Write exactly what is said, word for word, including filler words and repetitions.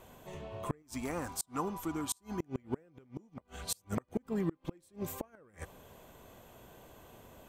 Crazy ants, known for their seemingly random movements that are quickly replacing fire ants.